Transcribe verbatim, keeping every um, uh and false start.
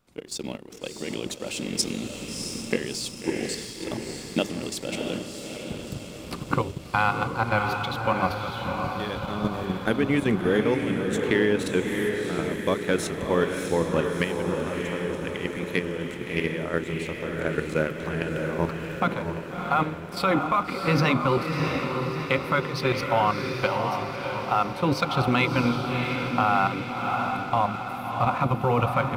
Very similar with like regular expressions and various rules, so nothing really special there. Cool. Uh, and there was just one last question. Yeah, um, I've been using Gradle, and I was curious if uh, Buck has support for like Maven like A P K and A A Rs and stuff like that, or is that planned at all? Okay. Um, so Buck is a build tool. It focuses on build. Um, tools such as Maven um, um, uh, have a broader focus